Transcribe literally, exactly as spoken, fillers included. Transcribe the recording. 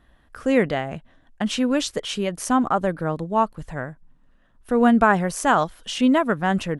clear day, and she wished that she had some other girl to walk with her, for when by herself she never ventured